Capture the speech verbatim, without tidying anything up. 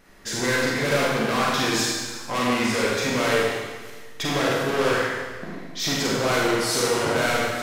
So we have to cut out the notches on these uh, two by two by four sheets of plywood. So I have